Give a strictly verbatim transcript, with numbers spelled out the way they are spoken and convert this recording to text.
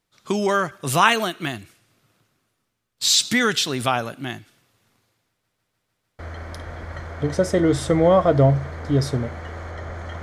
who were violent men, spiritually violent men. Donc ça, c'est le semoir Adam qui a semé.